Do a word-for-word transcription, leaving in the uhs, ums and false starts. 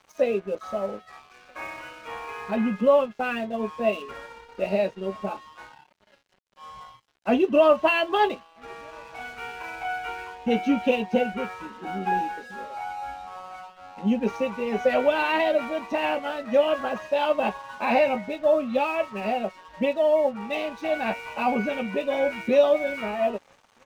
save your soul? Are you glorifying those things that has no profit? Are you glorifying money that you can't take with you when you leave this world? And you can sit there and say, well, I had a good time. I enjoyed myself. I, I had a big old yard, and I had a big old mansion. I, I was in a big old building. I had a